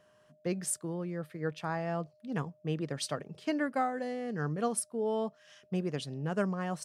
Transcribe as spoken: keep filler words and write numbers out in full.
big school year for your child. You know, maybe they're starting kindergarten or middle school. Maybe there's another milestone